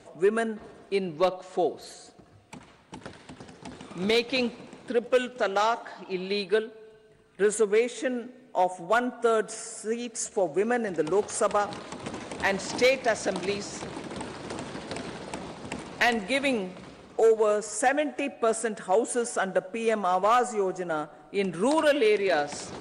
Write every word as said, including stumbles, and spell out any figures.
women in workforce, making triple talaq illegal, reservation of one-third seats for women in the Lok Sabha and state assemblies, and giving over seventy percent houses under P M Awas Yojana in rural areas